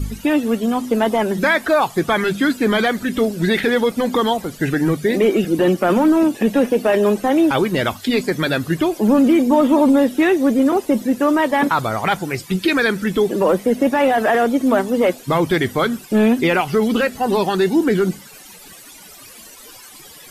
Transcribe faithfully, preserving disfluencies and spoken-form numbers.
Monsieur, je vous dis non, c'est madame. D'accord, c'est pas monsieur, c'est madame plutôt. Vous écrivez votre nom comment? Parce que je vais le noter. Mais je vous donne pas mon nom. Plutôt, c'est pas le nom de famille. Ah oui, mais alors qui est cette madame plutôt? Vous me dites bonjour monsieur, je vous dis non, c'est plutôt madame. Ah bah alors là, faut m'expliquer madame plutôt. Bon, c'est pas grave. Alors dites-moi, vous êtes? Bah au téléphone. Mmh. Et alors, je voudrais prendre rendez-vous, mais je ne...